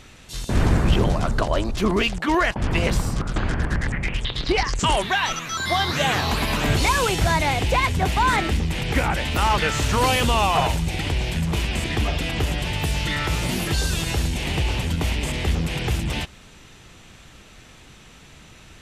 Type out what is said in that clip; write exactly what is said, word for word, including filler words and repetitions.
You're going to regret this. Yeah, all right. One down. Now we gotta attack the fun. Got it. I'll destroy them all.